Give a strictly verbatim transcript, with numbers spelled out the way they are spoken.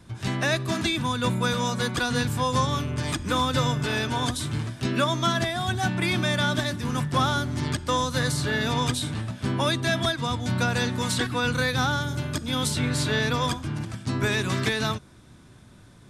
Escondimos los juegos detrás del fogón, no los vemos. Los mareos la primera vez de unos cuantos deseos. Hoy te vuelvo a buscar el consejo, el regaño sincero, pero quedan